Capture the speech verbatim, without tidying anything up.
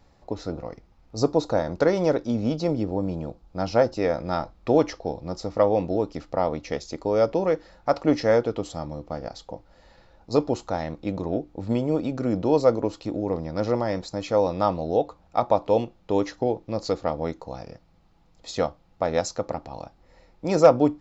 с игрой. Запускаем трейнер и видим его меню. Нажатие на точку на цифровом блоке в правой части клавиатуры отключают эту самую повязку. Запускаем игру. В меню игры до загрузки уровня нажимаем сначала на Numlock, а потом точку на цифровой клаве. Все, повязка пропала. Не забудьте